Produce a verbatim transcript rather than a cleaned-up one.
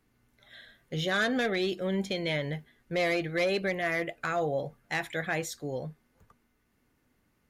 Jean-Marie Untinen married Ray Bernard Auel after high school.